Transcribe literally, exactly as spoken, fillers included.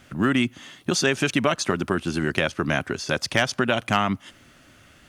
Rudy, you'll save fifty bucks toward the purchase of your Casper mattress. That's Casper dot com.